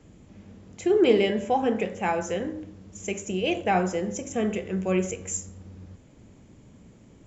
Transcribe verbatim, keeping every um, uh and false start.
two million four hundred thousand sixty eight thousand six hundred and forty six